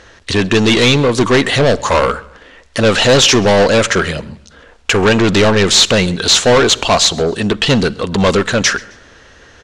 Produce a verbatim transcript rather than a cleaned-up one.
It had been the aim of the great Hamilcar and of Hasdrubal after him to render the army of Spain as far as possible independent of the mother country.